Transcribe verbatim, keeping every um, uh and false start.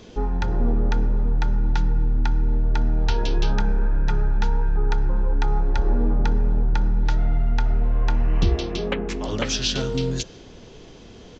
Алдап шашағым